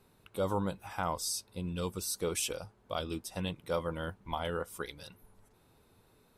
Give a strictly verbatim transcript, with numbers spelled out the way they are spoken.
Government House in Nova Scotia by Lieutenant Governor Myra Freeman.